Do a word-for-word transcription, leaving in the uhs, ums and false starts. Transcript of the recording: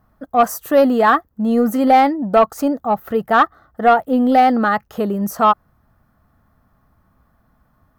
Australia, New Zealand, दक्षिण Africa र इङ्ल्यान्डमा खेलिन्छ।